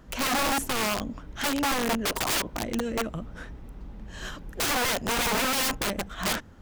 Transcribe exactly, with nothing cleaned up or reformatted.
แค่ให้ซองให้เงินแล้วก็ออกไปเลยเหรอทำแบบนี้ไม่ได้ไปอะค่ะ